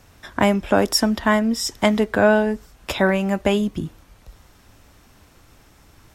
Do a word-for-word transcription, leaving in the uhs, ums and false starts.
I employed sometimes, and a girl carrying a baby.